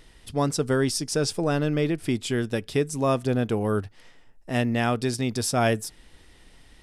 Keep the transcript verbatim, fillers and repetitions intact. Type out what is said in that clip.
It's once a very successful animated feature that kids loved and adored, and now Disney decides